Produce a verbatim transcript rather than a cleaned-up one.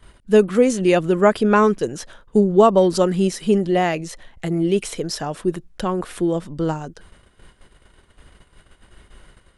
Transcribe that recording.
the grizzly of the Rocky Mountains who wobbles on his hind legs and licks himself with a tongue full of blood.